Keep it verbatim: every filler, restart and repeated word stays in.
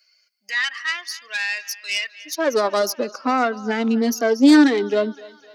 در هر صورت باید پیش از آغاز به کار زمینه‌سازی آن انجام شود.